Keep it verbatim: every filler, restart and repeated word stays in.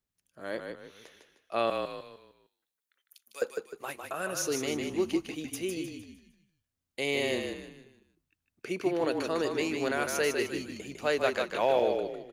All right. Um, but, but like honestly, man, you look at P T and people want to come at me when I say that he, he played like a dog